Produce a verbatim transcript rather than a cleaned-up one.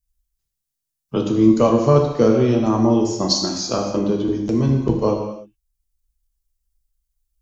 Rydw i'n gorfod gyrru yn aml wythnos nesaf, ond dydw i ddim yn gwybod